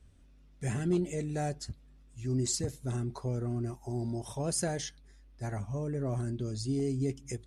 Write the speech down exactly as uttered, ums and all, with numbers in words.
به همین علت یونیسف و همکاران عام و خاصش در حال راهاندازی یک